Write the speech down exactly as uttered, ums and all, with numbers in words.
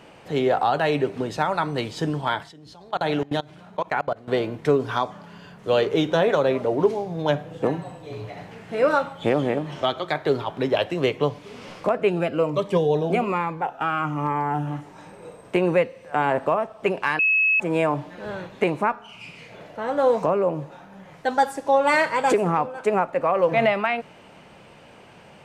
Thì ở đây được mười sáu năm thì sinh hoạt, sinh sống ở đây luôn Nhân. Có cả bệnh viện, trường học, rồi y tế đồ đầy đủ đúng không em? Đúng. Hiểu không? Hiểu, hiểu. Và có cả trường học để dạy tiếng Việt luôn. Có tiếng Việt luôn. Có chùa luôn. Nhưng mà à, à, tiếng Việt à, có tiếng Anh thì nhiều, à. Tiếng Pháp có luôn. Có luôn. Trường học, trường học thì có luôn. Cái này mấy anh